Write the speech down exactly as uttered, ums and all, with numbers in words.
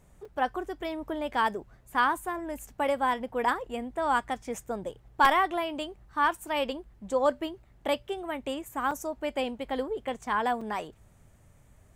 ప్రకృతి ప్రేమికుల్నే కాదు సాహసాలను ఇష్టపడే వారిని కూడా ఎంతో ఆకర్షిస్తుంది. Paragliding, horse riding, zorbing, trekking వంటి సాహసోపేత ఎంపికలు ఇక్కడ చాలా ఉన్నాయి.